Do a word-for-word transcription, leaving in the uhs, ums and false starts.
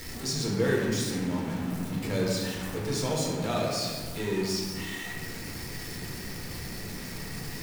This is a very interesting moment, because what this also does is